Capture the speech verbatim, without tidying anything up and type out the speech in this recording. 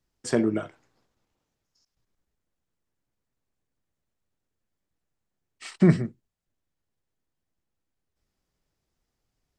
celular.